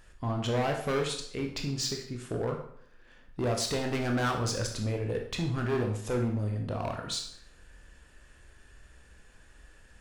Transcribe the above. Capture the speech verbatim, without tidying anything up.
On July first, eighteen sixty-four, the outstanding amount was estimated at two hundred thirty million dollars.